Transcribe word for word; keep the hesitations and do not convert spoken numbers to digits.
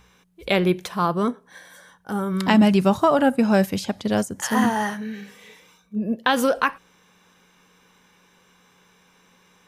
erlebt habe. Ähm, Einmal die Woche oder wie häufig habt ihr da Sitzungen? Ähm, also ak-